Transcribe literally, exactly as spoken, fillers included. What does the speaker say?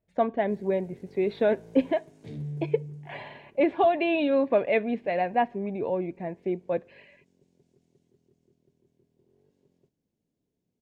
sometimes when the situation is holding you from every side, and that's really all you can say. But